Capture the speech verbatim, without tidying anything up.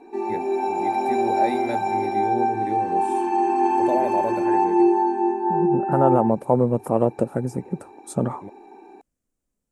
وبيكتبوا قايمة بمليون ومليون ونص. انت طبعا اتعرضت لحاجة زي كده. انا لما عمري ما اتعرضت لحاجه زي كده بصراحه.